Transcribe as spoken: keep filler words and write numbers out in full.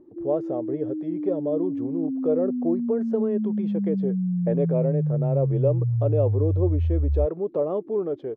અફવા સાંભળી હતી કે અમારું જૂનું ઉપકરણ કોઈ પણ સમયે તૂટી શકે છે. એને કારણે થનારા વિલંબ અને અવરોધો વિશે વિચારવું તણાવપૂર્ણ છે.